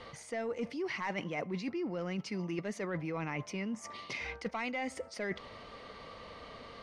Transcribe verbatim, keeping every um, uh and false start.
So if you haven't yet, would you be willing to leave us a review on iTunes? To find us, search